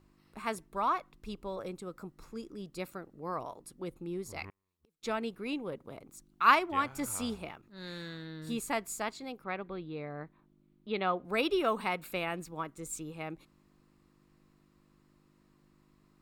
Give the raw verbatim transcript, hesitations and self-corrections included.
has brought people into a completely different world with music. Mm-hmm. If Johnny Greenwood wins, I want yeah. to see him. Mm. He's had such an incredible year. You know, Radiohead fans want to see him.